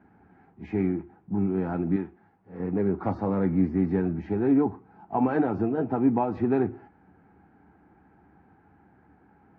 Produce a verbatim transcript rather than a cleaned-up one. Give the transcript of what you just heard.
şey bu yani bir e, ne bileyim kasalara gizleyeceğiniz bir şeyler yok. Ama en azından tabii bazı şeyleri